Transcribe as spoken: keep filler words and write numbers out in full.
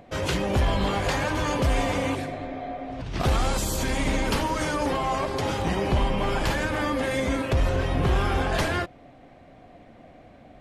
You are my enemy. I see who you are. You are my enemy. My